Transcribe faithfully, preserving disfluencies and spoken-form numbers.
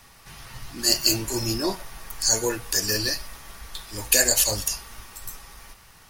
me engominó a golpe, Lele , lo que haga falta.